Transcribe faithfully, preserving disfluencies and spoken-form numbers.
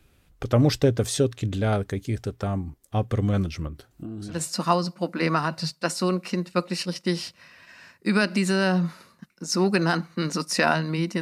Потому что это все-таки для каких-то там upper management. Das zu Hause Probleme hat, dass so ein Kind wirklich richtig über diese sogenannten sozialen Medien